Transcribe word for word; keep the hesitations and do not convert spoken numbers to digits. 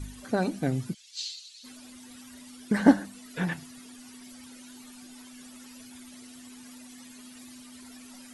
ครั้งหนึ่ง